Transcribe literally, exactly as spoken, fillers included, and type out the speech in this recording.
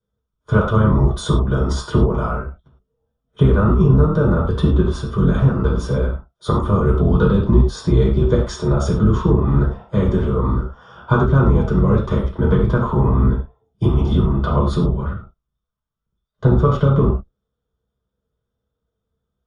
för att ta emot solens strålar. Redan innan denna betydelsefulla händelse, som förebådade ett nytt steg i växternas evolution, ägde rum, hade planeten varit täckt med vegetation i miljontals år. Den första blom